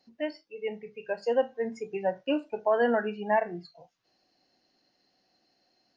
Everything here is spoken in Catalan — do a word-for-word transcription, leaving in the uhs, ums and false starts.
Identificació de principis actius que poden originar riscos.